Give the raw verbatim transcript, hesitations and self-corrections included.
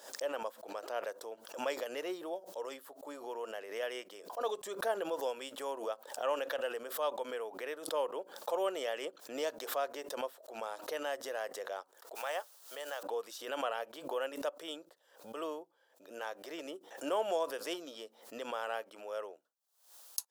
ena mabuku matandatu maiganĩrĩirwo oro ibuku igũrũ na rĩrĩa rĩngĩ. Ona gũtuĩka nĩ mũthomi njorua aroneka ndarĩ mĩbango mĩrũngĩrĩru tondũ korwo nĩ arĩ nĩ angĩbangĩte mabuku make na njĩra njega. Kumaya mena ngothi ciĩna marangi ngũrani ta pink, blue na green, no mothe thĩiniĩ nĩ marangi mwerũ.